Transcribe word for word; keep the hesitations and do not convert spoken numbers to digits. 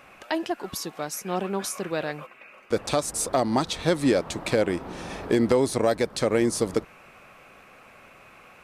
eintlik op soek was na renosterhoring. The tusks are much heavier to carry in those rugged terrains of the